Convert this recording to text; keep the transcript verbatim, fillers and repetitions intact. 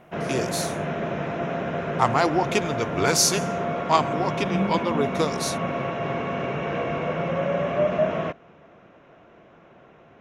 Yes. Am I walking in the blessing or am I walking in under a curse?